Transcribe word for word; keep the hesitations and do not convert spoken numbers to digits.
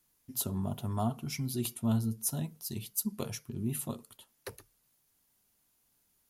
Zur mathematischen Sichtweise zeigt sich zum Beispiel wie folgt.